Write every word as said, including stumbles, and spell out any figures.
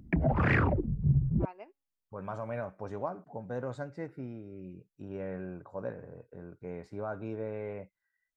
Vale. Pues más o menos, pues igual, con Pedro Sánchez y, y el, joder, el que se iba aquí de,